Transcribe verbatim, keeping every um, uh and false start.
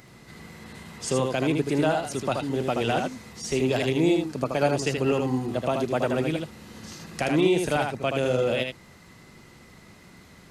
So kami bertindak selepas menerima panggilan, sehingga hari ini kebakaran masih belum dapat dipadam lagi lah. Kami serah kepada